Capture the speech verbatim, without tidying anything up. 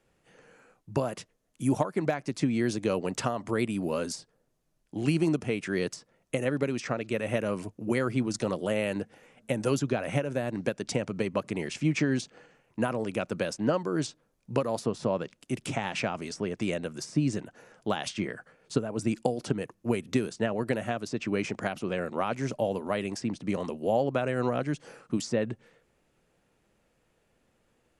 But you hearken back to two years ago when Tom Brady was leaving the Patriots and everybody was trying to get ahead of where he was going to land. And those who got ahead of that and bet the Tampa Bay Buccaneers futures not only got the best numbers, but also saw that it cash, obviously, at the end of the season last year. So that was the ultimate way to do this. Now, we're going to have a situation perhaps with Aaron Rodgers. All the writing seems to be on the wall about Aaron Rodgers, who said